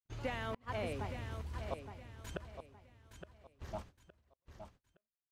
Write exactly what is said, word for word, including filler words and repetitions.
Down A. Down A.